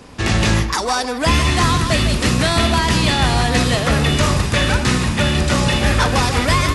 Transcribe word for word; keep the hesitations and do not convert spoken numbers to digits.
I wanna rock on, baby, with nobody all alone. I wanna rock